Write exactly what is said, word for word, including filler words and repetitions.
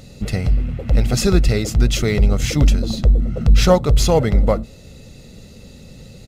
and facilitates the training of shooters. Shock absorbing but